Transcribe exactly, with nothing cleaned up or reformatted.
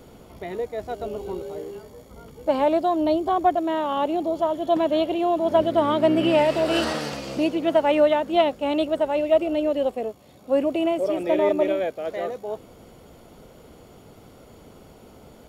पहले कैसा चंद्रकुंड था? पहले तो नहीं था, बट मैं आ रही हूँ दो साल से तो मैं देख रही हूँ, दो साल से तो हाँ गंदगी है थोड़ी, बीच बीच में सफाई हो जाती है, कहने की सफाई हो जाती है, नहीं होती तो फिर वही रूटीन है इस चीज़ का नॉर्मल।